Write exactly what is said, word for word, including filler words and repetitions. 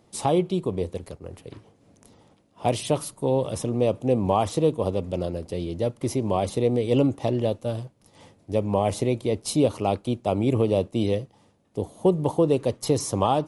Society को बेहतर करना चाहिए। हर शख्स को असल में अपने माशरे को हदफ बनाना चाहिए। जब किसी माशरे में इल्म फैल जाता है, जब माशरे की अच्छी अखलाकी तामीर हो जाती है, तो ख़ुद ब खुद एक अच्छे समाज